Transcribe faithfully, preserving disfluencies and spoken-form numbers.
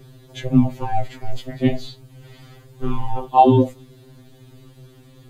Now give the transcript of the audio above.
Channel five transfer case. Uh, all of